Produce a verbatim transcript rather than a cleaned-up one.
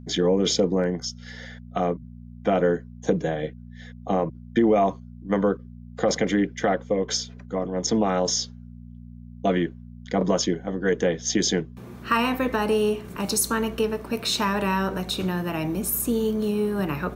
your older siblings uh, better today. Um, be well. Remember, cross-country track folks, go out and run some miles. Love you. God bless you. Have a great day. See you soon. Hi, everybody. I just want to give a quick shout out, let you know that I miss seeing you, and I hope